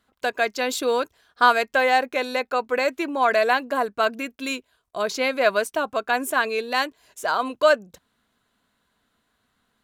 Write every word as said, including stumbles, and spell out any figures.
सप्तकाच्या शोंत हांवें तयार केल्ले कपडे ती मॉडेलांक घालपाक दितली अशें वेवस्थापकान सांगिल्ल्यान सामको